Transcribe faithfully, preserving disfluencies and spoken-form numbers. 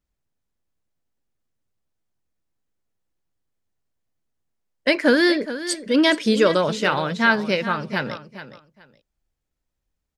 哎，可是应该啤酒都有效哦，你下次可以放看没？